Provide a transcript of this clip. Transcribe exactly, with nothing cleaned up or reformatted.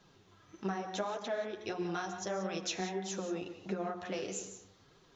My daughter, you must return to your place.